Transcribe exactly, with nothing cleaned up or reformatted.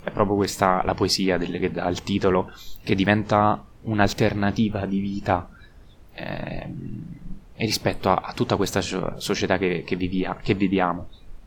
È proprio questa la poesia del, che dà il titolo, che diventa un'alternativa di vita eh, rispetto a, a tutta questa società che, che, vivia, che viviamo.